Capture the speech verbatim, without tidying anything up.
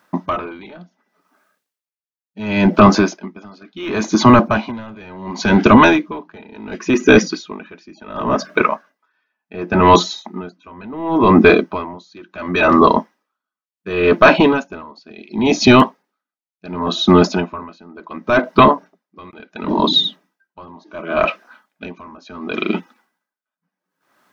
un par de días. Entonces empezamos aquí. Esta es una página de un centro médico que no existe. Esto es un ejercicio nada más, pero eh, tenemos nuestro menú donde podemos ir cambiando de páginas. Tenemos eh, inicio, tenemos nuestra información de contacto, donde tenemos podemos cargar la información del,